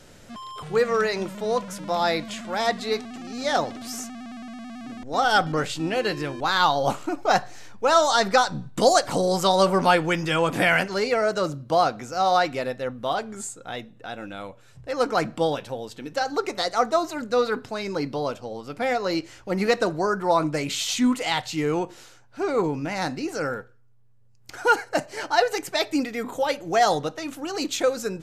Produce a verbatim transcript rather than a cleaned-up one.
Quivering folks by tragic yelps. Wow. Well, I've got bullet holes all over my window, apparently. Or are those bugs? Oh, I get it. They're bugs? I I don't know. They look like bullet holes to me. That, look at that. Oh, those are those are plainly bullet holes. Apparently, when you get the word wrong, they shoot at you. Oh, man, these are... I was expecting to do quite well, but they've really chosen